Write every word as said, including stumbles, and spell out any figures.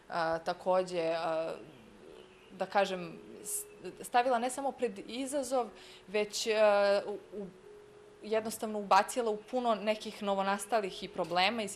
takođe, da kažem, stavila ne samo pred izazov, već jednostavno ubacila u puno nekih novonastalih i problema i